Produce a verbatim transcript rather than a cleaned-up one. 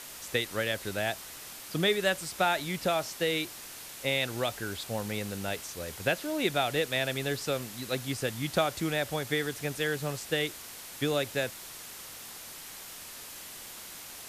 State right after that. So maybe that's a spot, Utah State and Rutgers for me in the night slate. But that's really about it, man. I mean, there's some, like you said, Utah two and a half point favorites against Arizona State. Feel like that